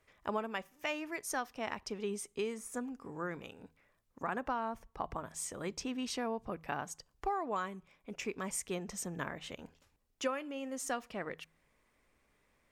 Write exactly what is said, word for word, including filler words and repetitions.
And one of my favourite self-care activities is some grooming. Run a bath, pop on a silly T V show or podcast, pour a wine, and treat my skin to some nourishing. Join me in this self-care ritual.